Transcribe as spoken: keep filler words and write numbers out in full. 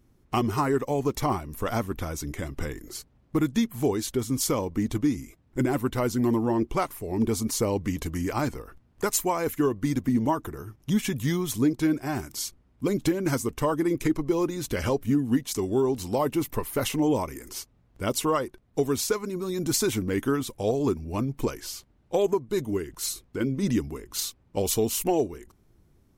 I'm hired all the time for advertising campaigns. But a deep voice doesn't sell B two B, and advertising on the wrong platform doesn't sell B two B either. That's why if you're a B two B marketer, you should use LinkedIn ads. LinkedIn has the targeting capabilities to help you reach the world's largest professional audience. That's right, over seventy million decision makers all in one place. All the big wigs, then medium wigs, also small wigs.